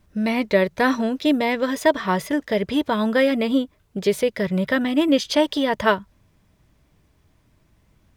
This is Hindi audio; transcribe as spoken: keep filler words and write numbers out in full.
मैं डरता हूँ कि मैं वह सब हासिल कर भी पाऊँगा या नहीं जिसे करने का मैंने निश्चय किया था।